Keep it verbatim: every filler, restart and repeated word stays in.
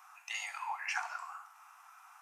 电影或者啥的吗？